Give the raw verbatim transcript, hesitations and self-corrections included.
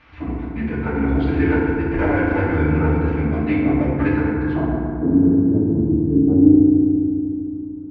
Mientras tanto, la José llega desesperada al salón de una habitación contigua completamente sola. Una energía confusa y extraña